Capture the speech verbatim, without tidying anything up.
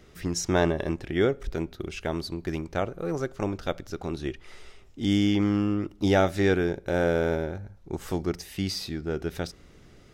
fim de semana anterior, portanto chegámos um bocadinho tarde. Eles é que foram muito rápidos a conduzir. E ia haver uh, o fogo de artifício da, da festa